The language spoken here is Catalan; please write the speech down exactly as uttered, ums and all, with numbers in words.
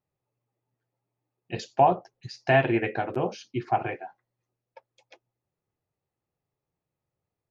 Espot, Esterri de Cardós i Farrera.